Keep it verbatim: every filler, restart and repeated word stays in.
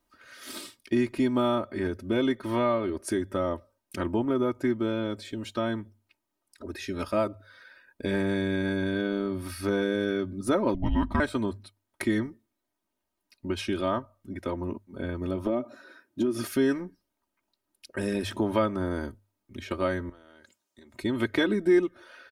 היא הקימה, היא את בלי כבר, היא הוציאה את האלבום לדעתי ב-תשעים ושתיים או ב-תשעים ואחת, וזהו, יש לנו את קים בשירה, גיטרה מלווה, ג'וזפין, שכמובן נשארה עם, עם קים, וקלי דיל,